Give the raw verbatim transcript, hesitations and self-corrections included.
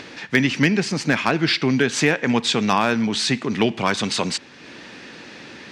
wenn ich mindestens eine halbe Stunde sehr emotionalen Musik und Lobpreis und sonst